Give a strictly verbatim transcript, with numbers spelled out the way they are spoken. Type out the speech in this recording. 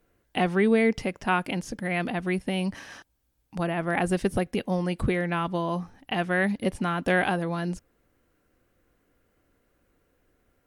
everywhere, TikTok, Instagram, everything, whatever, as if it's like the only queer novel ever. It's not. There are other ones.